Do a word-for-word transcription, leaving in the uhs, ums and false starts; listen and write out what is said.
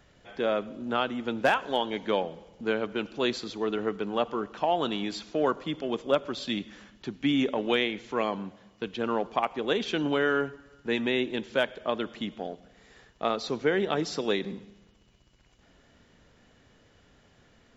Uh, not even that long ago, there have been places where there have been leper colonies for people with leprosy to be away from the general population where they may infect other people. Uh, so very isolating.